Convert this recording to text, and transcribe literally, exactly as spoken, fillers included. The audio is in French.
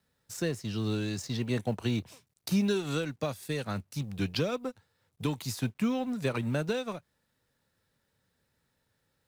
C'est, si je, si j'ai bien compris, qui ne veulent pas faire un type de job, donc ils se tournent vers une main-d'œuvre